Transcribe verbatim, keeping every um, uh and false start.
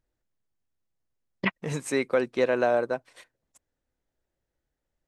Sí, cualquiera, la verdad.